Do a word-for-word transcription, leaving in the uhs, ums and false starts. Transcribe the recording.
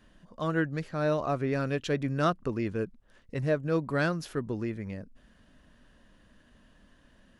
Honored Mikhail Averyanich, I do not believe it, and have no grounds for believing it.